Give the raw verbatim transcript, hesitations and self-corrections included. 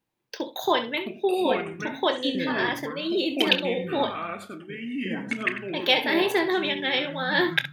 ทุกคนแม่งทุกพูคด นทุแม่กงคนนินทา พูด ฉันได้ยิน ทุกคฉันนนรูิ้นหมทา ด ฉันได้ยิน ฉันรูแ้ต่แกจะหมให้ด ฉันทำยังไงวะ?